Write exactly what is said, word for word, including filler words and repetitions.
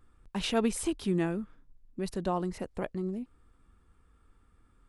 "I shall be sick, you know," Mister Darling said threateningly.